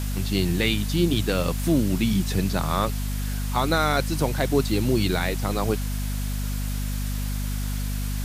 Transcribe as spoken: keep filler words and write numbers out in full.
请累积你的复利成长。好，那自从开播节目以来，常常会